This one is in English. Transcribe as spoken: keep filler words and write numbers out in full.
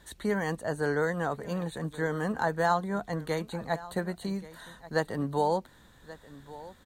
experience as a learner of English and German, I value engaging activities that involve